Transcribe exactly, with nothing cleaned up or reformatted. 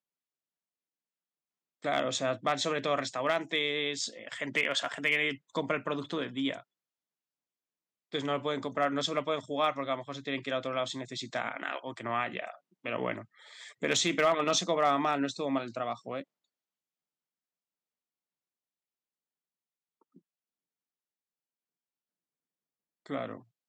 Claro, o sea, van sobre todo restaurantes, eh, gente, o sea, gente que compra el producto del día. Entonces no lo pueden comprar, no se lo pueden jugar porque a lo mejor se tienen que ir a otro lado si necesitan algo que no haya. Pero bueno. Pero sí, pero vamos, no se cobraba mal, no estuvo mal el trabajo, ¿eh? Claro.